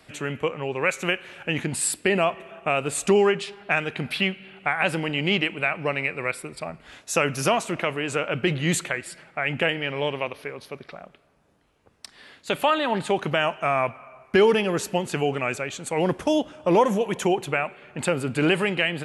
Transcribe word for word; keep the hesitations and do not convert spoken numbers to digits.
input and all the rest of it, and you can spin up uh, the storage and the compute uh, as and when you need it without running it the rest of the time. So disaster recovery is a, a big use case uh, in gaming and a lot of other fields for the cloud. So finally, I want to talk about uh, building a responsive organization. So I want to pull a lot of what we talked about in terms of delivering games